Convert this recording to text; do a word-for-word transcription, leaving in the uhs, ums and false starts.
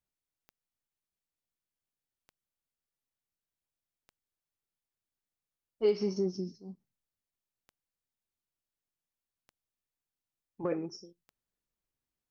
Sí, sí, sí, sí, sí. Bueno, sí.